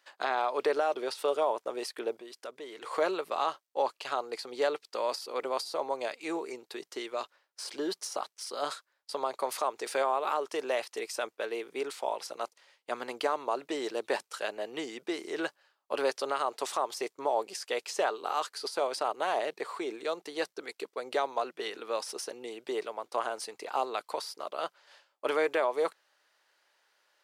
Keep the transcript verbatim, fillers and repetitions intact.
Uh, och det lärde vi oss förra året när vi skulle byta bil själva, och han liksom hjälpte oss, och det var så många ointuitiva slutsatser som man kom fram till. För jag har alltid levt till exempel i villfarelsen att ja, men en gammal bil är bättre än en ny bil. Och du vet, och när han tog fram sitt magiska Excel-ark så såg vi så här, nej, det skiljer inte jättemycket på en gammal bil versus en ny bil om man tar hänsyn till alla kostnader. Och det var ju då vi